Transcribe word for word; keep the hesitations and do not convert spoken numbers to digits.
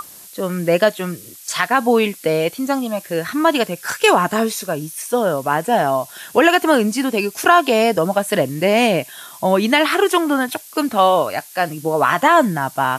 좀 내가 좀 작아 보일 때 팀장님의 그 한마디가 되게 크게 와닿을 수가 있어요. 맞아요. 원래 같으면 은지도 되게 쿨하게 넘어갔을 앤데 어, 이날 하루 정도는 조금 더 약간 뭐가 와닿았나 봐.